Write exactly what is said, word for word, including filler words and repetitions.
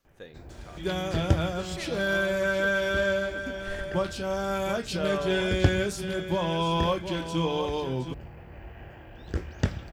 thing. با چشم جسم پاک تو